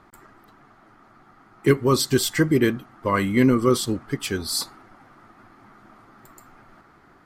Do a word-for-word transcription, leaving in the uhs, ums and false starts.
It was distributed by Universal Pictures.